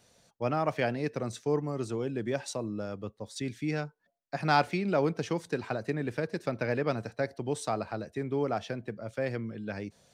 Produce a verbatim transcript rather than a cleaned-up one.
وأنا أعرف يعني إيه ترانسفورمرز وإيه اللي بيحصل بالتفصيل فيها. إحنا عارفين لو أنت شُفت الحلقتين اللي فاتت، فأنت غالبًا هتحتاج تبُص على الحلقتين دول عشان تبقى فاهم اللي هي